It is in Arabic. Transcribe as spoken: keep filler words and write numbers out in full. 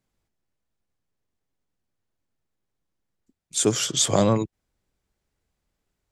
شوف سبحان الله.